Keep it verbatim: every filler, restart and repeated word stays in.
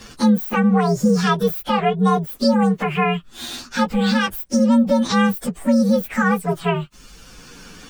In some way he had discovered Ned's feeling for her, had perhaps even been asked to plead his cause with her.